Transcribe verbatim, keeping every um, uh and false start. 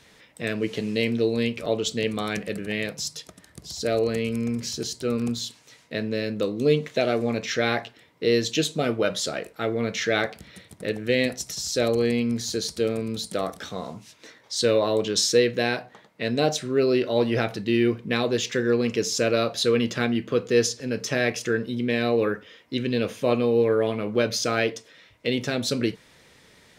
And we can name the link. I'll just name mine Advanced Selling Systems. And then the link that I want to track is just my website. I want to track advanced selling systems dot com. So I'll just save that. And that's really all you have to do. Now this trigger link is set up, so anytime you put this in a text or an email or even in a funnel or on a website, anytime somebody